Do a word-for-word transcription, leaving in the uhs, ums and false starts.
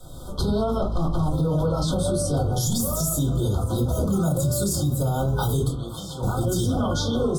Claire a un de relations sociales. Justice et paix, les problématiques sociétales avec une vision éthique.